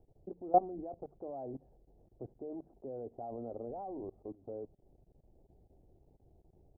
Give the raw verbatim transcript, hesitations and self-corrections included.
Se posar menjar pels cavalls pel temps que deixaven els regalos, els de